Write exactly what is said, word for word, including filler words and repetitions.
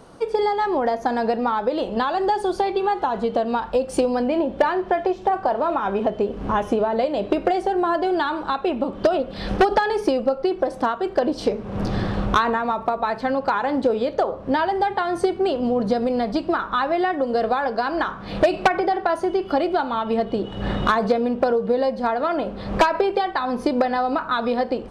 જિલ્લાના મોડાસા નગરમાં આવેલી નાલંદા સોસાયટીમાં તાજેતરમાં એક શિવ મંદિરની પ્રાણ પ્રતિષ્ઠા કરવામાં આવી હતી। આ શિવાલયને પીપળેશ્વર મહાદેવ નામ આપી ભક્તોએ પોતાની શિવભક્તિ પ્રસ્થાપિત કરી છે। આ નામ આપવા પાછળનું કારણ જોઈએ તો નાલંદા ટાઉનશીપની મૂળ જમીન નજીકમાં આવેલા ડુંગરવાડ ગામના એક પાટીદાર પાસેથી ખરીદવામાં આવી હતી। આ જમીન પર ઉભેલા ઝાડવાને કાપી ત્યાં ટાઉનશીપ બનાવવામાં આવી હતી।